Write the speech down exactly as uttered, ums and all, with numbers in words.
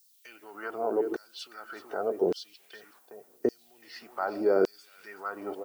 El gobierno local sudafricano consiste en municipalidades de varios